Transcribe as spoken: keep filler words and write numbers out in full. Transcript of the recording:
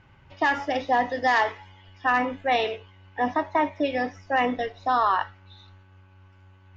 Cancellation after that time frame and are subject to the surrender charge.